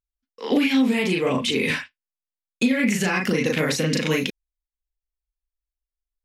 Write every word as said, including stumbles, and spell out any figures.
We already robbed you. You're exactly the person to play